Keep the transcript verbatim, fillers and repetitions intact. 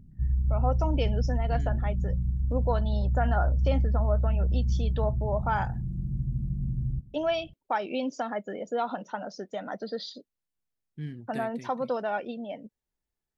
然后重点就是那个生孩子，如果你真的现实生活中有一妻多夫的话，因为怀孕生孩子也是要很长的时间嘛，就是是嗯，可能差不多的一年